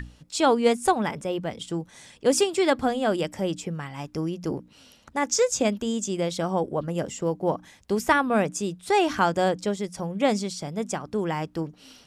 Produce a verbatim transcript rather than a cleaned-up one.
旧约纵览这一本书，有兴趣的朋友也可以去买来读一读。那之前第一集的时候我们有说过，读撒母耳记最好的就是从认识神的角度来读，